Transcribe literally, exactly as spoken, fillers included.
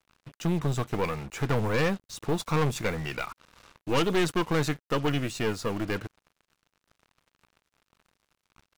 집중 분석해보는 최동호의 스포츠 칼럼 시간입니다. 월드 베이스볼 클래식 더블유비씨에서 우리 대표